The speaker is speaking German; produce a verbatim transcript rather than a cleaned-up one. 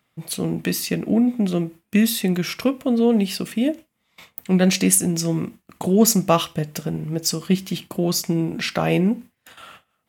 so ein bisschen unten, so ein bisschen Gestrüpp und so, nicht so viel. Und dann stehst du in so einem großen Bachbett drin mit so richtig großen Steinen.